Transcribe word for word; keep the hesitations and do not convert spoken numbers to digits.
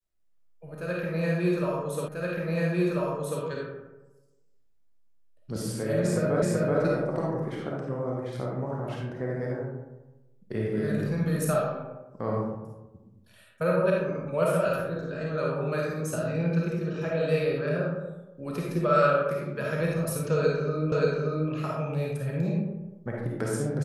بيت العروسه وكده. بس آه، بالنسبه بالنسبة بالنسبه للبنات للبنات يعتبر مفيش حد اللي هو بيشتغل المهر، عشان انت كده كده إيه. الاثنين بيساعدوا. اه. فانا بقول لك موافق على فكره القايمه لو هما الاثنين مساعدين، انت تكتب الحاجه اللي هي جايباها، وتكتب على تكتب بحاجاتها، اصل انت أنت من حقهم منين، فاهمني؟ أكيد، بس